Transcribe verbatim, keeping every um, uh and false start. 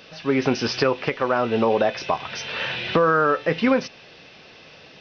reasons to still kick around an old Xbox. For if you